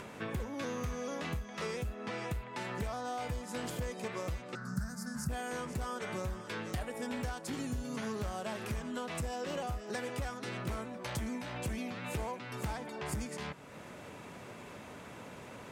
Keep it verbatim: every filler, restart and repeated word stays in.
Ooh, yeah. Your love is unshakable, it's uncountable. Everything that you do, Lord, I cannot tell it all. Let me count. One, two, three, four, five, six.